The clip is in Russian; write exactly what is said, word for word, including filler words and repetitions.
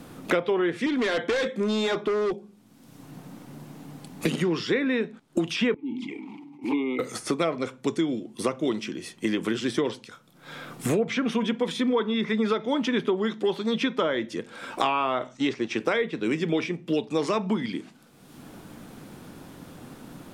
которой в фильме опять нету. Неужели учебники в сценарных ПТУ закончились? Или в режиссерских? В общем, судя по всему, они, если не закончились, то вы их просто не читаете. А если читаете, то, видимо, очень плотно забыли.